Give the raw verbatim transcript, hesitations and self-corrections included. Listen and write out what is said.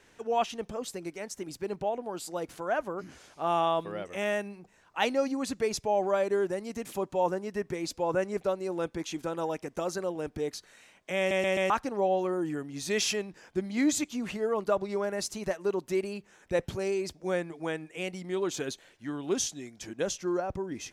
Washington Post thing against him. He's been in Baltimore's like forever. Um, forever. And I know you as a baseball writer, then you did football, then you did baseball, then you've done the Olympics, you've done uh, like a dozen Olympics. And rock and roller, you're a musician. The music you hear on W N S T, that little ditty that plays when, when Andy Mueller says, "You're listening to Nestor Aparicio."